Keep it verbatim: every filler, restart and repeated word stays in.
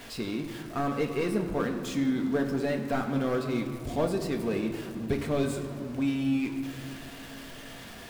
Um, it is important to represent that minority positively, because we